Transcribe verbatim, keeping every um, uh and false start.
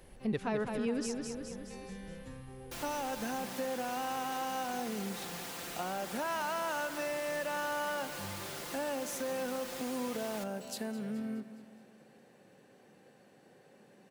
And if I refuse? आधा तेरा आधा मेरा ऐसे हो पूरा चंद